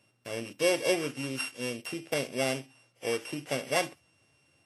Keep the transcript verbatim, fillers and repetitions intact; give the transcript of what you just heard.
Now, in build overviews in two point one or two point one